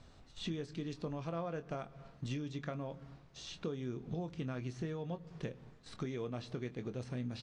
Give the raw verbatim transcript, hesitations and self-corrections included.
主イエスキリストの払われた十字架の死という大きな犠牲をもって救いを成し遂げてくださいました。